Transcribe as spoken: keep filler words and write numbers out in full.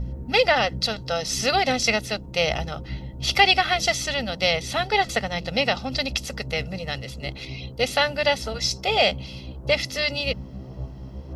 目がちょっとすごい乱視が強くて、あの、光が反射するので、サングラスがないと目が本当にきつくて無理なんですね。で、サングラスをして、で、普通に